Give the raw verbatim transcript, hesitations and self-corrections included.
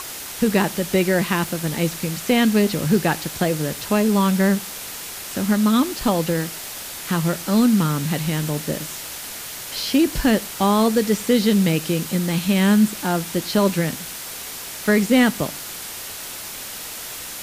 who got the bigger half of an ice cream sandwich or who got to play with a toy longer. So her mom told her how her own mom had handled this. She put all the decision-making in the hands of the children. For example,